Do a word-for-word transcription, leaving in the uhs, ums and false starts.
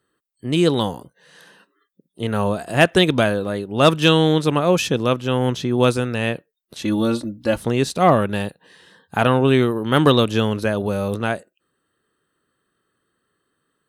Nia Long. You know, I had to think about it. Like, Love Jones, I'm like, oh shit, Love Jones, she wasn't that. She was definitely a star in that. I don't really remember Love Jones that well. It's not.